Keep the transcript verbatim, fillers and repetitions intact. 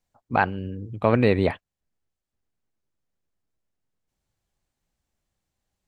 Bạn có vấn đề gì à?